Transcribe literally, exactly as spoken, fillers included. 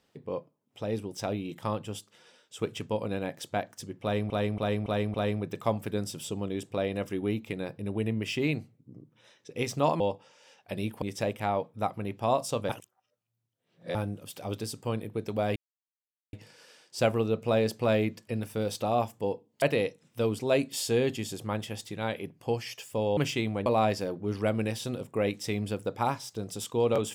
but players will tell you you can't just switch a button and expect to be playing, playing, playing, playing, playing with the confidence of someone who's playing every week in a in a winning machine. It's not more an equal. You take out that many parts of it, and I was disappointed with the way several of the players played in the first half. But credit those late surges as Manchester United pushed for machine when equaliser was reminiscent of great teams of the past, and to score those